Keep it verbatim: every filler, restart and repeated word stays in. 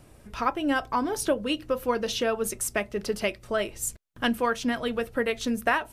popping up almost a week before the show was expected to take place. Unfortunately, with predictions that